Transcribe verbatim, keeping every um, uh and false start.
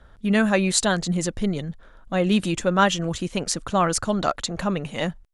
You know how you stand in his opinion. I leave you to imagine what he thinks of Clara's conduct in coming here.